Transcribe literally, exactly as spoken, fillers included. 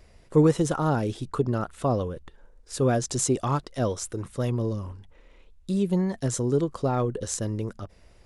For with his eye he could not follow it, so as to see aught else than flame alone, even as a little cloud ascending up.